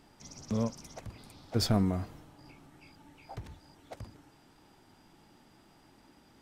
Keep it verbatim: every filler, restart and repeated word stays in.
So, das haben wir.